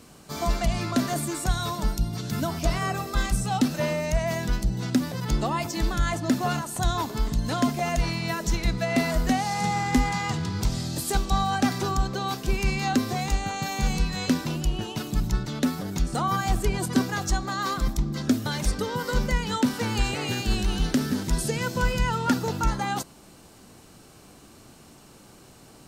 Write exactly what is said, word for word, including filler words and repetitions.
Tomei uma decisão, não quero mais sofrer. Dói demais no coração, não queria te perder. Esse amor é tudo que eu tenho em mim. Só existo pra te amar, mas tudo tem um fim. Se foi eu a culpada, eu